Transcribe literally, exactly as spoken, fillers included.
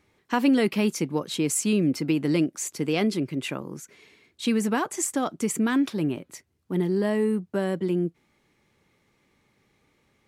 Having located what she assumed to be the links to the engine controls, she was about to start dismantling it when a low, burbling